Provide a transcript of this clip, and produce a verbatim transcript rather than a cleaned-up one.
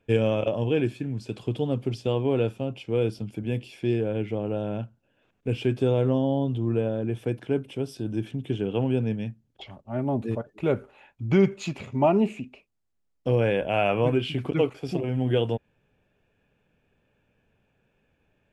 Et euh, en vrai, les films où ça te retourne un peu le cerveau à la fin, tu vois, ça me fait bien kiffer, euh, genre la, la Shutter Island ou la, les Fight Club, tu vois, c'est des films que j'ai vraiment bien aimés. Island Et Fight Club. Deux titres magnifiques. ouais, ah, Deux bon, je suis titres de content que ça soit fou. sur la même longueur d'onde.